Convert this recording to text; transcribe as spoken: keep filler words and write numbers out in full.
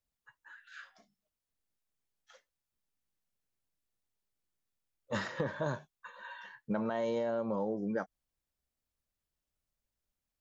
Năm nay ờ, em u cũng gặp